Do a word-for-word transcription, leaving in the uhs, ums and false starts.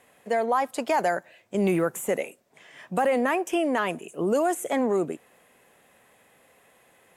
their life together in New York City. But in nineteen ninety, Louis and Ruby